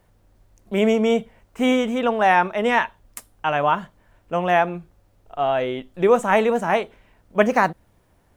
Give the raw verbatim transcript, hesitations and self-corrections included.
มีมีมีที่ที่โรงแรมไอเนี้ยอะไรวะโรงแรมเอ่อริเวอร์ไซด์ริเวอร์ไซด์บรรยากาศ